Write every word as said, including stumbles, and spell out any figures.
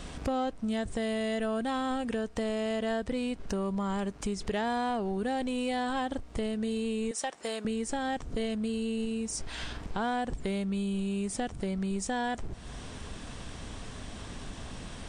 Potniatheron agrotera brito martis braurania Artemis, Artemis, Artemis, Artemis, Artemis, Artemis.